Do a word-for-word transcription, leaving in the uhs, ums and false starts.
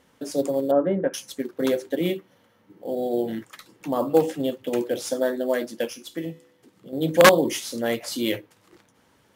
с этого обновления, так что теперь при эф три у мобов нету персонального ай ди, так что теперь не получится найти